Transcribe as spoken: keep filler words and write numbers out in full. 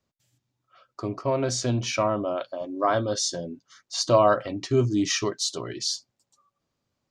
Konkona Sen Sharma and Raima Sen star in two of these short stories.